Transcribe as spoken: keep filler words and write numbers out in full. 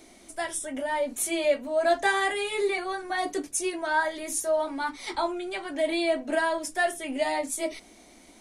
Стар сыграйте, воротары, леон моя туптима лисома, а у меня во дворе Брау Старс играйте.